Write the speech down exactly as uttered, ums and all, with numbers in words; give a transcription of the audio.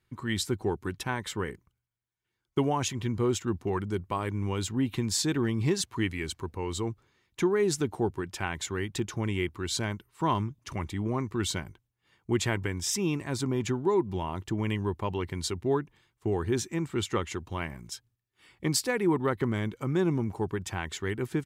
increase the corporate tax rate. The Washington Post reported that Biden was reconsidering his previous proposal to raise the corporate tax rate to twenty-eight percent from twenty-one percent, which had been seen as a major roadblock to winning Republican support for his infrastructure plans. Instead, he would recommend a minimum corporate tax rate of